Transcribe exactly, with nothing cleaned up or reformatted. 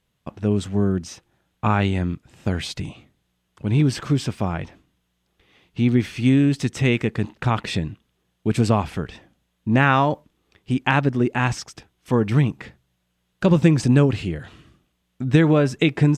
those words, "I am thirsty." When he was crucified, he refused to take a concoction which was offered. Now, he avidly asked for a drink. A couple of things to note here. There was a con-